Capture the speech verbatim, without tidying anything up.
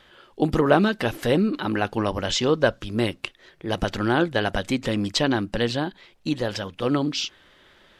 Un programa que fem amb la col·laboració de Pimec, la patronal de la petita i mitjana empresa i dels autònoms.